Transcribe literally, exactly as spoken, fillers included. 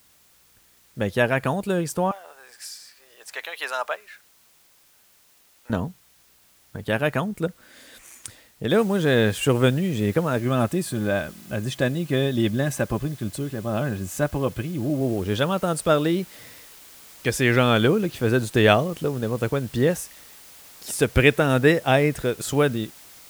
Ben, qu'elle raconte leur histoire. Y a-t-il quelqu'un qui les empêche? Non. Ben, qu'elle raconte, là. Et là, moi, je, je suis revenu, j'ai comme argumenté sur la... Elle dit, je suis tanné que les Blancs s'approprient une culture que les Blancs... J'ai dit, s'approprient? Wow, wow, wow. J'ai jamais entendu parler que ces gens-là, là, qui faisaient du théâtre, là, ou n'importe quoi, une pièce, qui se prétendaient être soit des